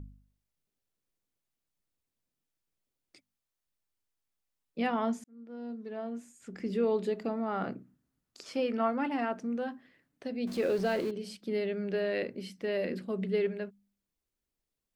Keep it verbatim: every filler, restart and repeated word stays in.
Ya aslında biraz sıkıcı olacak ama şey normal hayatımda tabii ki özel ilişkilerimde işte hobilerimde